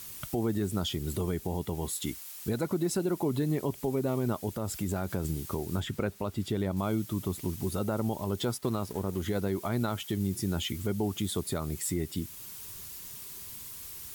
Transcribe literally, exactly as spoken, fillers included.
Povede z našej mzdovej pohotovosti. Viac ako desať rokov denne odpovedáme na otázky zákazníkov. Naši predplatitelia majú túto službu zadarmo, ale často nás o radu žiadajú aj návštevníci našich webov či sociálnych sietí.